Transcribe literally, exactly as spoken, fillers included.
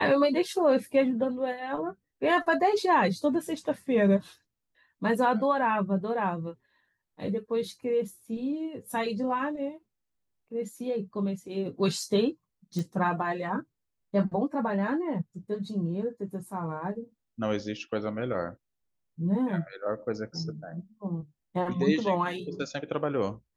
Aí minha mãe deixou, eu fiquei ajudando ela, ganhava dez reais toda sexta-feira. Mas eu adorava, adorava. Aí depois cresci, saí de lá, né? Cresci, aí comecei, gostei de trabalhar. É bom trabalhar, né? Ter teu dinheiro, ter teu salário, Não existe coisa melhor. É a né? melhor coisa que É você tem. muito bom. É E muito desde bom. que Aí você sempre trabalhou?